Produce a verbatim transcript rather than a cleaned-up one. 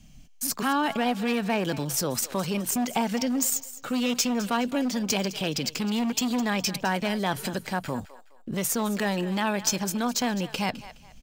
Scour every available source for hints and evidence, creating a vibrant and dedicated community united by their love for the couple. This ongoing narrative has not only kept